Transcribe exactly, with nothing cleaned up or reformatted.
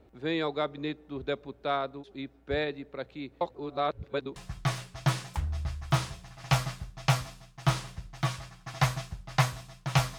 vem ao gabinete dos deputados e pede para que o dado